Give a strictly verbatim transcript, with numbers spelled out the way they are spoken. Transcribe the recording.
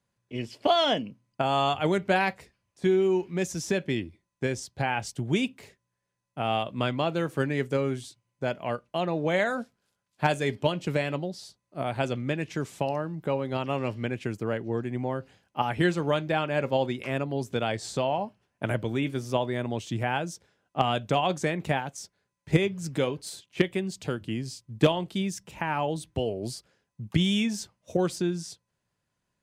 is fun. Uh, I went back to Mississippi this past week. Uh, my mother, for any of those that are unaware, has a bunch of animals, uh, has a miniature farm going on. I don't know if miniature is the right word anymore. Uh, here's a rundown, Ed, of all the animals that I saw, and I believe this is all the animals she has. Uh, dogs and cats, pigs, goats, chickens, turkeys, donkeys, cows, bulls, bees, horses,